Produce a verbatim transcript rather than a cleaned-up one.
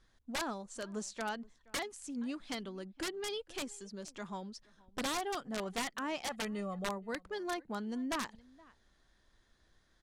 "Well," said Lestrade, "I've seen you handle a good many cases, Mister Holmes, but I don't know that I ever knew a more workmanlike one than that."